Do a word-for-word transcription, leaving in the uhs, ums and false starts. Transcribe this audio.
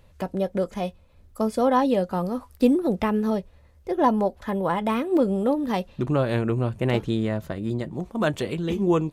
cập nhật được thầy. Con số đó giờ còn có chín phần trăm thôi. Tức là một thành quả đáng mừng đúng không thầy? Đúng rồi, đúng rồi. Cái này thì phải ghi nhận. Các bạn trẻ lấy nguồn